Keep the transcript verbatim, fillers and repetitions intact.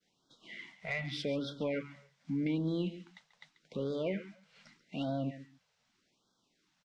and search for mini player and